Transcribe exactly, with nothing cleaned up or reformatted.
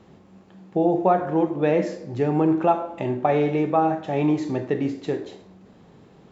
Poh Huat Road West German Club and Paya Lebar Chinese Methodist Church